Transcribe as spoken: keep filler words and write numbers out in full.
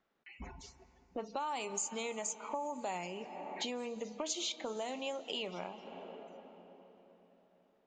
The bay was known as Coal Bay during the British colonial era.